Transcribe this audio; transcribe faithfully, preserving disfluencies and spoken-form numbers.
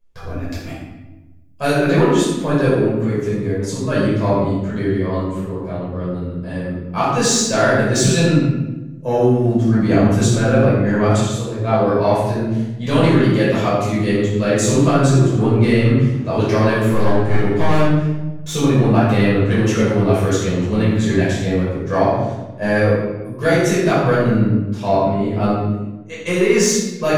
Explain it to me. I, I do want to just point out one quick thing here, and it's something that you taught me pretty early on for Organa, Brendan. Um, at the start, and this was in old Ruby Amethyst meta, like mirror matches and stuff like that, where often you don't even really get to have two games played. Sometimes it was one game that was drawn out for a long period of time. Somebody won that game, and pretty much whoever won that first game was winning because your next game went to a draw. Uh, great tip that Brendan taught me, and it, it is like